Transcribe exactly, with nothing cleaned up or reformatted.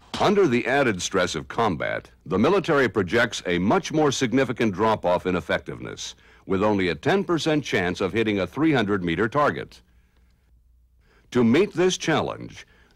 Under the added stress of combat, the military projects a much more significant drop-off in effectiveness, with only a ten percent chance of hitting a three hundred meter target. To meet this challenge,